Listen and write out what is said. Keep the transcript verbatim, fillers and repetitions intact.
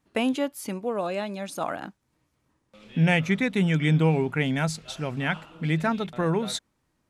pengjet si mburoja njerëzore. Në qytetin një glindor ukrainas, Slovnjak, militantët prorus